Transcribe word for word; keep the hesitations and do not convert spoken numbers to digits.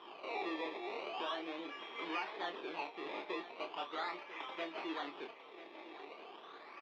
Last night they had to escape the Pagans, then she went to